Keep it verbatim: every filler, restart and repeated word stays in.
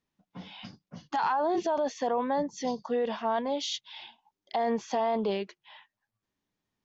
The island's other settlements include Harnish and Sandig.